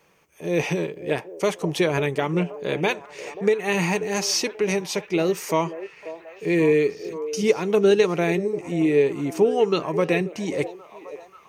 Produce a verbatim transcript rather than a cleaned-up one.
Øh, ja, først kommenterer, at han er en gammel øh, mand, men at han er simpelthen så glad for øh, de andre medlemmer, der er inde i, øh, i forummet, og hvordan de